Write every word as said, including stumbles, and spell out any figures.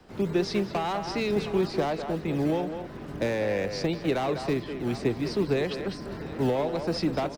Tudo desse impasse, os policiais continuam é, sem tirar os, os serviços extras, logo essas cidades